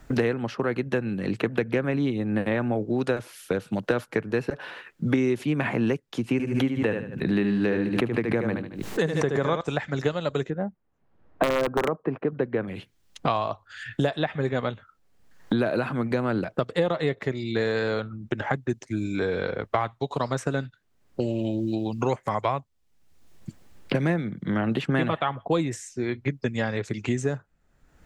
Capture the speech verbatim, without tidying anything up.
ده هي المشهورة جدا الكبدة الجملي، إن هي موجودة في في منطقة في كرداسة، ب- في محلات كتير جدا لل- للكبدة الجملي. انت جربت اللحم الجمل قبل كده؟ آه، جربت الكبدة الجملي. اه لا، لحم الجمل. لا، لحم الجمل لا. طب ايه رأيك ال- بنحدد ال- بعد بكرة مثلا ونروح مع بعض تمام، ما عنديش في مانع. مطعم كويس جدا يعني في الجيزة،